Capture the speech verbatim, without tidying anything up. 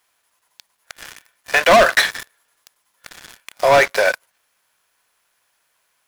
and dark. I like that.